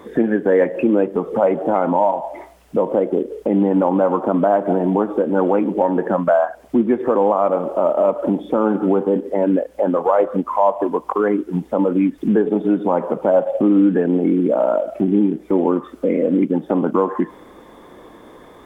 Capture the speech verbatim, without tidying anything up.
As soon as they accumulate those paid time off, they'll take it, and then they'll never come back, and then we're sitting there waiting for them to come back. We've just heard a lot of, uh, of concerns with it and and the rising costs it will create in some of these businesses like the fast food and the uh, convenience stores and even some of the grocery stores.